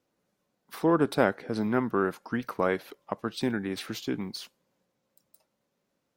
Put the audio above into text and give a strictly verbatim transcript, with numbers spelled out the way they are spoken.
Florida Tech has a number of Greek life opportunities for students.